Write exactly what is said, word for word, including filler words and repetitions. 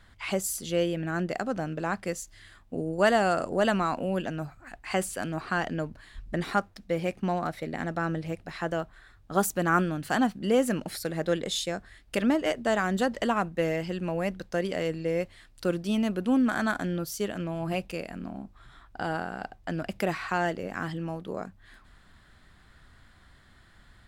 حس جاي من عندي أبدا، بالعكس، ولا ولا معقول انه حس انه انه بنحط بهيك موقف اللي انا بعمل هيك بحدا غصب عنهم. فانا لازم افصل هدول الاشياء كرمال اقدر عن جد العب بهالمواد بالطريقه اللي بترضيني، بدون ما انا انه يصير انه هيك انه آه انه اكره حالي على هالموضوع.